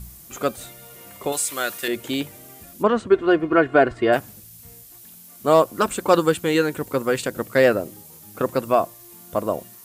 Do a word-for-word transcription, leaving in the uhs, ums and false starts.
na przykład kosmetyki. Można sobie tutaj wybrać wersję. No, dla przykładu weźmy jeden kropka dwadzieścia kropka jeden. Kropka dwa, pardon.